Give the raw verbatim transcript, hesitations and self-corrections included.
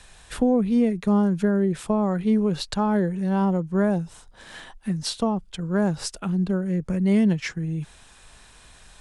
Before he had gone very far, he was tired and out of breath, and stopped to rest under a banana tree.